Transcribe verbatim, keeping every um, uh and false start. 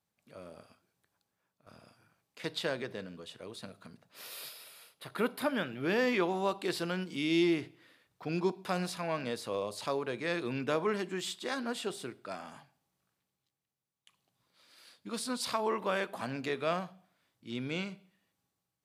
어, 어, 캐치하게 되는 것이라고 생각합니다. 자, 그렇다면 왜 여호와께서는 이 궁급한 상황에서 사울에게 응답을 해주시지 않으셨을까? 이것은 사울과의 관계가 이미